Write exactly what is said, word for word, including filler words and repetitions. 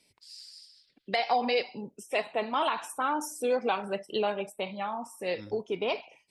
Ben, on met certainement l'accent sur leurs, leur expérience euh, mmh. au Québec.